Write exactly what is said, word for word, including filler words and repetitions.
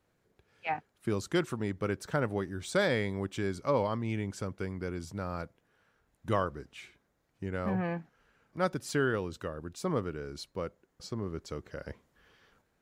yeah. feels good for me. But it's kind of what you're saying, which is, oh, I'm eating something that is not garbage, you know? Mm-hmm. Not that cereal is garbage. Some of it is, but some of it's okay.